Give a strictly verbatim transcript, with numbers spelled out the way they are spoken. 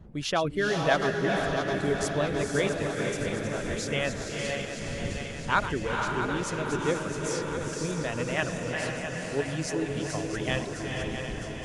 We shall here endeavor briefly to explain the great difference in understanding, after which the reason of the difference between men and animals will easily be comprehended.